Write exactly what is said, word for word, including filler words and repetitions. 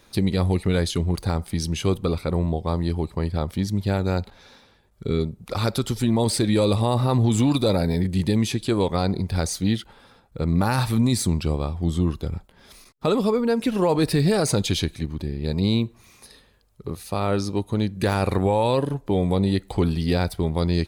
که میگن حکم رئیس جمهور تنفیذ میشد، بالاخره اون موقع هم یه حکمایی تنفیذ میکردن. حتی تو فیلم ها و سریال ها هم حضور دارن، یعنی دیده میشه که واقعا این تصویر محو نیست اونجا و حضور دارن. حالا میخوام ببینم که رابطه اصلا چه شکلی بوده. یعنی فرض بکنید دربار به عنوان یک کلیت، به عنوان یک